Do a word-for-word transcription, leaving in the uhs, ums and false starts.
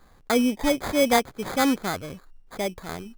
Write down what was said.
"Are you quite sure that's the sun father?" said Tom.